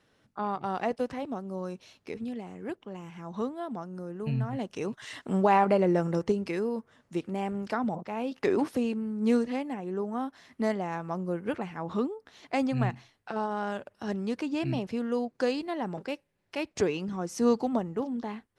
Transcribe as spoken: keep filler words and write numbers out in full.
Ờ, ờ, ê, tôi thấy mọi người kiểu như là rất là hào hứng á, mọi người Ừ. luôn nói là kiểu wow, đây là lần đầu tiên kiểu Việt Nam có một cái kiểu phim như thế này luôn á, nên là mọi người rất là hào hứng. Ê, nhưng Ừ. mà ờ, hình như cái Dế Ừ. Mèn Phiêu Lưu Ký nó là một cái cái truyện hồi xưa của mình đúng không ta?